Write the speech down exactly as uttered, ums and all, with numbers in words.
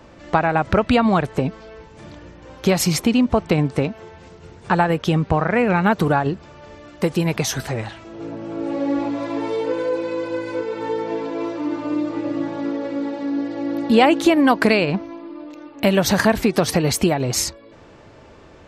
para la propia muerte que asistir impotente a la de quien por regla natural te tiene que suceder. Y hay quien no cree en los ejércitos celestiales.